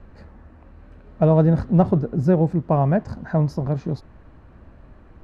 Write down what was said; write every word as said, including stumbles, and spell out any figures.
الوغ غادي ناخد زيرو في البارامتر، نحاول نصغر شويه